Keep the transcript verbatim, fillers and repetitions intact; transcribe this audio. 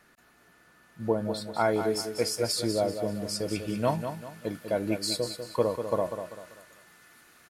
Buenos Aires es la ciudad donde se originó el calipso cro-cro.